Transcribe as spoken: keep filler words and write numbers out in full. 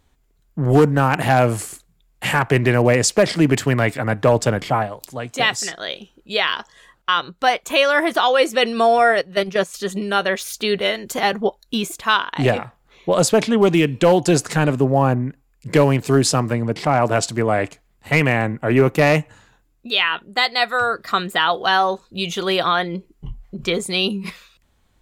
would not have happened in a way, especially between like an adult and a child like Definitely. This. Yeah. Um, but Taylor has always been more than just another student at East High. Yeah. Well, especially where the adult is kind of the one going through something, the child has to be like, hey, man, are you okay? Yeah, that never comes out well, usually on Disney.